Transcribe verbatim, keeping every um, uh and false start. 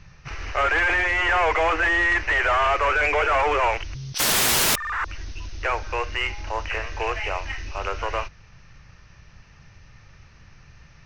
呃，零零一幺五高 C 抵达头前国小互通。幺五高 C 头前国小，好的，收到。